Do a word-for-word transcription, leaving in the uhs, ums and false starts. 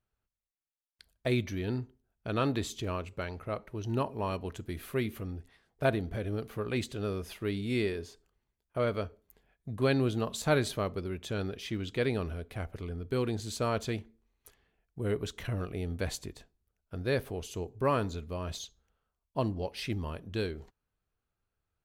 Adrian, an undischarged bankrupt, was not liable to be free from that impediment for at least another three years. However, Gwen was not satisfied with the return that she was getting on her capital in the building society, where it was currently invested, and therefore sought Brian's advice on what she might do.